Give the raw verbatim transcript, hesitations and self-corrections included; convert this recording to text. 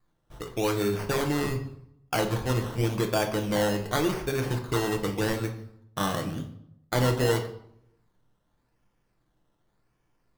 before his ceremony. I just want to see him get back in there and at least finish his career with a win. Um, I know there's